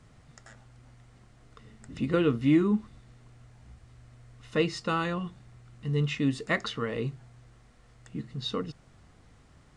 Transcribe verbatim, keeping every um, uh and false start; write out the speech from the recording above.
If you go to View, Face Style, and then choose X-ray, you can sort of